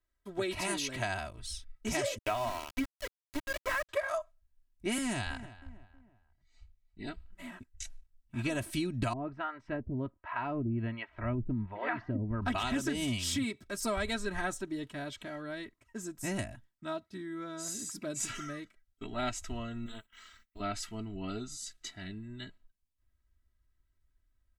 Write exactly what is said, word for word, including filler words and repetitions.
way too cash late. cows. Is cash it? dog. Is it, is it a cash cow? Yeah. yeah. Yep. Man. You get a few dogs on set to look pouty, then you throw some voiceover. Yeah. I guess bing. It's cheap, so I guess it has to be a cash cow, right? Because it's yeah. not too uh, expensive to make. The last one, last one was ten.